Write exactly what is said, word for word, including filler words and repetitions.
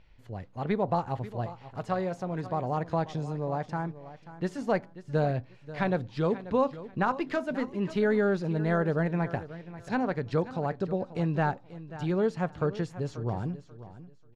Flight. A lot of people bought Alpha Flight. I'll tell you, as someone who's bought a lot of collections in their lifetime, this is like the kind of joke book, not because of its interiors and the narrative or anything like that. It's kind of like a joke collectible in that dealers have purchased this run